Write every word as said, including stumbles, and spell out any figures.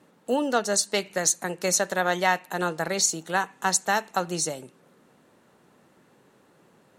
Un dels aspectes en què s'ha treballat en el darrer cicle ha estat el disseny.